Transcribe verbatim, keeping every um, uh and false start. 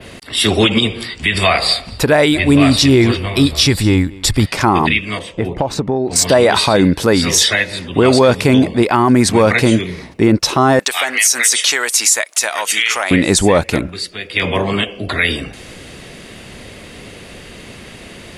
Today we need you, each of you, to be calm. If possible, stay at home, please. We're working, the army's working, the entire defense and security sector of Ukraine is working.